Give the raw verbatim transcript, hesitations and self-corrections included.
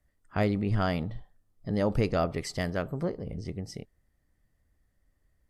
hiding behind, and the opaque object stands out completely, as you can see.